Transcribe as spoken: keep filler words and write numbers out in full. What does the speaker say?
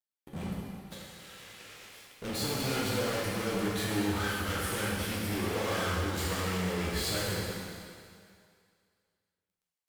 And sometimes I have to go over to my friend Keith, who's running a second